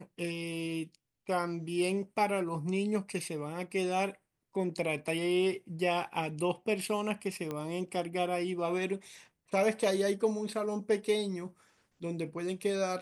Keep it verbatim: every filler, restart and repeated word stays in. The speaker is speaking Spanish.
Eh, también para los niños que se van a quedar, contraté ya a dos personas que se van a encargar ahí. Va a haber, sabes que ahí hay como un salón pequeño donde pueden quedar